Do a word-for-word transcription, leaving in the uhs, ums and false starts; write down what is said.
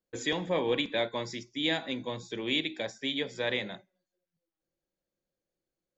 Su diversión favorita consistía en construir castillos de arena.